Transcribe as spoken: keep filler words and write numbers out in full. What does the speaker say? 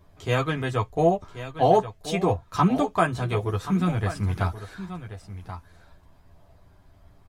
계약을 맺었고 어업 지도 감독관 자격으로 승선을 했습니다.